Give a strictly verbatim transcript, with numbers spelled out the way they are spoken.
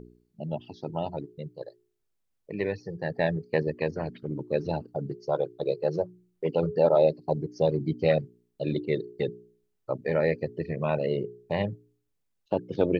لما حصرناها لاتنين تلاته، اللي بس انت هتعمل كذا كذا، هتقول له كذا، هتحدد سعر الحاجه كذا. إيه طب انت ايه رايك احدد سعر دي كام؟ قال لي كده كده. طب ايه رايك اتفق معانا ايه؟ فاهم؟ خدت خبره